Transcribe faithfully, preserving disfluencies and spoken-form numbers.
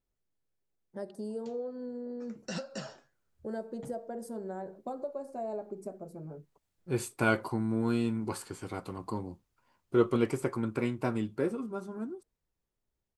Aquí un, una pizza personal. ¿Cuánto cuesta ya la pizza personal? Está como en... Pues que hace rato no como. Pero ponle que está como en treinta mil pesos más o menos.